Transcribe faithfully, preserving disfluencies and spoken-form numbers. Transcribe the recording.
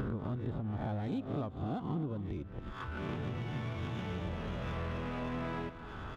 अन्त्य समयका लागि क्लबमा अनुबन्धित।